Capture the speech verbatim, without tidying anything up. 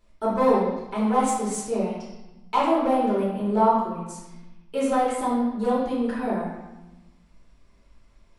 A bold and restless spirit, ever wrangling in law courts, is like some yelping cur.